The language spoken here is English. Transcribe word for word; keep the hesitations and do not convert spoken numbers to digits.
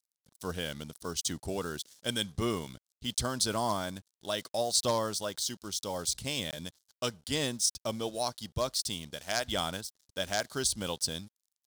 for him in the first two quarters. And then, boom, he turns it on like all-stars, like superstars can, against a Milwaukee Bucks team that had Giannis, that had Chris Middleton,